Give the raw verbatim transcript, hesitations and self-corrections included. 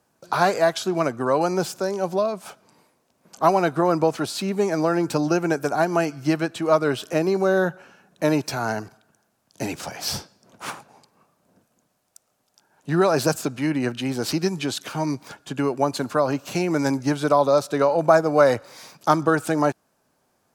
I actually want to grow in this thing of love. I want to grow in both receiving and learning to live in it, that I might give it to others anywhere, anytime, any place. You realize that's the beauty of Jesus. He didn't just come to do it once and for all. He came and then gives it all to us to go, oh, by the way, I'm birthing my